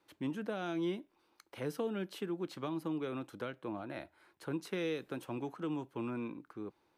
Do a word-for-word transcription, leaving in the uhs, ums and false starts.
민주당이 대선을 치르고 지방선거에 오는 두 달 동안에 전체 어떤 전국 흐름을 보는 그